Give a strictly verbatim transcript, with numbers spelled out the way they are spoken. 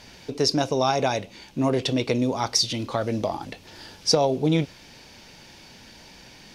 with this methyl iodide in order to make a new oxygen-carbon bond. So when you